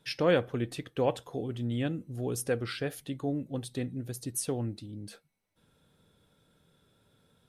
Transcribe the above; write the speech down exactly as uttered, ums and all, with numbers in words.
Steuerpolitik dort koordinieren, wo es der Beschäftigung und den Investitionen dient.